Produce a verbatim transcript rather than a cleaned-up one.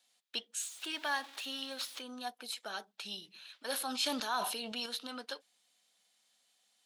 Pics की बात थी उस दिन या कुछ बात थी? मतलब फंक्शन था फिर भी उसने मतलब